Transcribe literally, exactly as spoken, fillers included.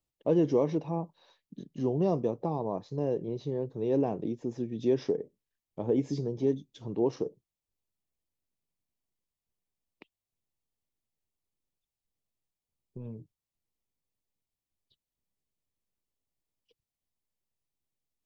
而且主要是它容量比较大嘛，现在年轻人可能也懒得一次次去接水，然后它一次性能接很多水。嗯